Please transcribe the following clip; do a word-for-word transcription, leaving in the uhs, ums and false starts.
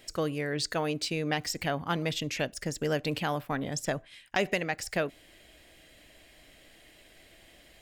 school years going to Mexico on mission trips because we lived in California. So I've been to Mexico.